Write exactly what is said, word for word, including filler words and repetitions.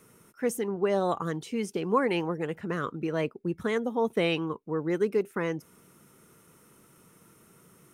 Chris and Will on Tuesday morning were going to come out and be like, we planned the whole thing. We're really good friends.